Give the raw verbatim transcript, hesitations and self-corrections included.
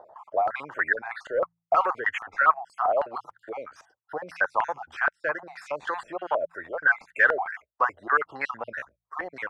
Planning for your next trip? Elevate your travel style with Quince. Quince has all the jet-setting essentials you'll love for your next getaway, like European linen, premium